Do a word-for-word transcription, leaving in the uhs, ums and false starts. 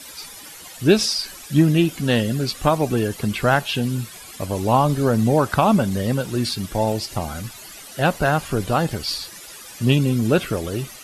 This unique name is probably a contraction of a longer and more common name, at least in Paul's time, Epaphroditus, meaning literally